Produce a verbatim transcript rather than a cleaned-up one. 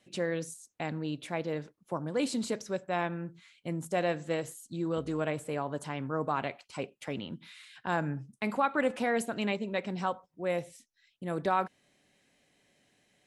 teachers and we try to form relationships with them instead of this, you will do what I say all the time, robotic type training. Um, and cooperative care is something I think that can help with, you know, dog